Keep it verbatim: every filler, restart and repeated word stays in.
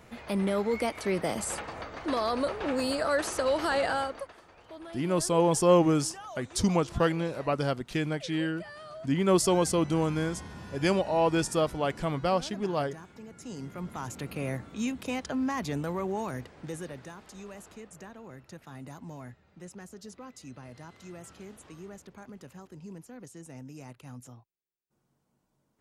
and know we'll get through this. Mom, we are so high up. Do you know so-and-so was like too much pregnant, about to have a kid next year? Do you know so-and-so doing this? And then when all this stuff like come about, she'd be like, adopting a teen from foster care. You can't imagine the reward. Visit adopt U S kids dot org to find out more. This message is brought to you by Adopt U S Kids, the U S Department of Health and Human Services, and the Ad Council.